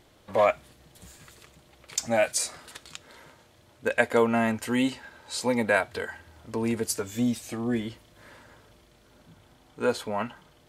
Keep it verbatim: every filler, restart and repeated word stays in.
Bought that's the Echo nine three sling adapter. I believe it's the V three. This one.